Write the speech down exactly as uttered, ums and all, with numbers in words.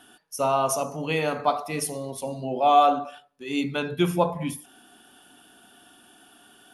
Ça, ça pourrait impacter son, son moral et même deux fois plus.